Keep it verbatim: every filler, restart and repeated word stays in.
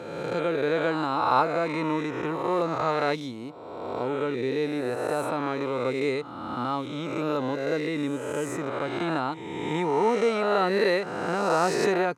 ಬೆಲೆಗಳನ್ನ ಆಗಾಗ್ಗೆ ನೋಡಿ ತಿಳ್ಕೊಳ್ಳುವಂಥವರಾಗಿ ಅವುಗಳ ಬೆಲೆಯಲ್ಲಿ ವ್ಯತ್ಯಾಸ ಮಾಡಿರೋ ಬಗ್ಗೆ ನಾವು ಈ ತಿಂಗಳ ಮೊದಲಲ್ಲಿ ನಿಮಗೆ ಕಳಿಸಿದ ಪಟ್ಟಿನ ನೀವು ಓದೇ ಇಲ್ಲ ಅಂದರೆ ನಮ್ಗೆ ಆಶ್ಚರ್ಯ